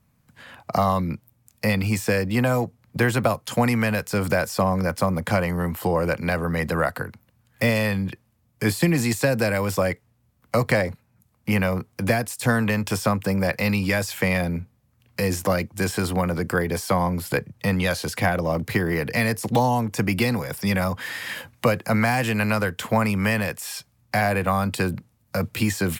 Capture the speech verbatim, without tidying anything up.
Um, and he said, you know, there's about twenty minutes of that song that's on the cutting room floor that never made the record. And as soon as he said that, I was like, okay, you know, that's turned into something that any Yes fan is like, this is one of the greatest songs that in Yes's catalog, period. And it's long to begin with, you know. But imagine another twenty minutes added on to a piece of